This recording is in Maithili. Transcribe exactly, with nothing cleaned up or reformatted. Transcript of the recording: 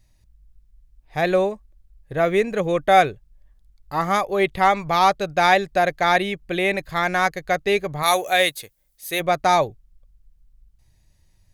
हैलो, रवीन्द्र होटल, अहाँ ओहिठाम भात दालि तरकारी प्लेन खानाक कतेक भाव अछि से बताउ।